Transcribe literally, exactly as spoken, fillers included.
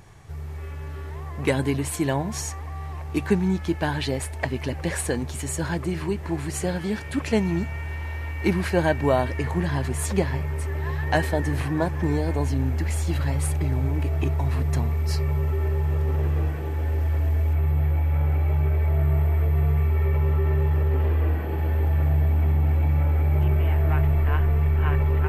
Gardez le silence et communiquez par geste avec la personne qui se sera dévouée pour vous servir toute la nuit et vous fera boire et roulera vos cigarettes afin de vous maintenir dans une douce ivresse longue et envoûtante.